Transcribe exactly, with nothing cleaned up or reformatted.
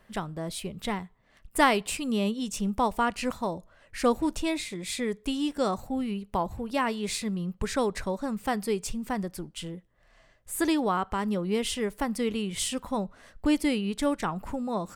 长的选战。在去年疫情爆发之后，守护天使是第一个呼吁保护亚裔市民不受仇恨犯罪侵犯的组织。斯利瓦把纽约市犯罪率失控归罪于州长库莫